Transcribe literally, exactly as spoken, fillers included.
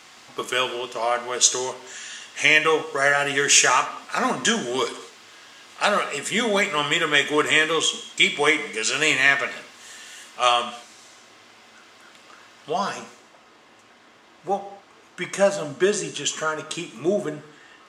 available at the hardware store. Handle right out of your shop. I don't do wood. I don't. If you're waiting on me to make wood handles, keep waiting, because it ain't happening. Um, why? Well, because I'm busy just trying to keep moving